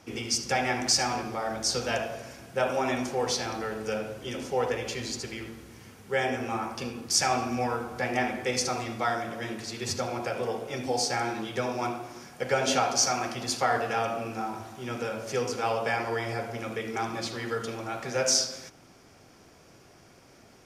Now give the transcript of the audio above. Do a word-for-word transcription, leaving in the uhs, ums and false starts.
these dynamic sound environments, so that that one M four sound, or the you know four that he chooses to be random, uh, can sound more dynamic based on the environment you're in, because you just don't want that little impulse sound, and you don't want a gunshot to sound like you just fired it out in uh, you know the fields of Alabama where you have you know big mountainous reverbs and whatnot, because that's